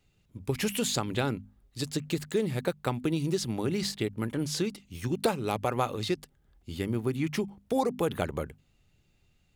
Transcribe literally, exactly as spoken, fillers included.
بہٕ چھس نہٕ سمجان ز ژٕ کتھ کٔنۍ ہیککھ کمپنی ہنٛدس مٲلی سٹیٹمنٹن سۭتۍ یوتاہ لاپرواہ ٲستھ ییٚمہ ؤرۍ یہ چھ پوٗرٕ پٲٹھۍ گڑبڑ۔